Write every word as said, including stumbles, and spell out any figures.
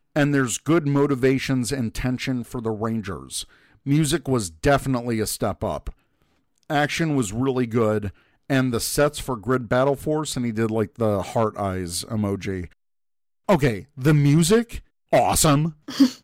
and there's good motivations and tension for the Rangers. Music was definitely a step up. Action was really good, and the sets for Grid Battle Force, and he did like the heart eyes emoji. Okay, the music, awesome.